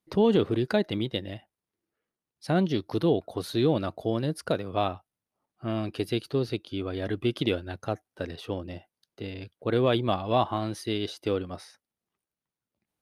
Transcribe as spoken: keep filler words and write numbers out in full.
当時を振り返ってみてね。さんじゅうきゅうどを超すような高熱下では、うん、血液透析はやるべきではなかったでしょうね。で、これは今は反省しております。